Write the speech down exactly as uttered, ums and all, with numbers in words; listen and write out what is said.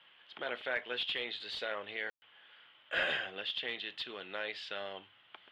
As a matter of fact, let's change the sound here. Let's change it to a nice, um,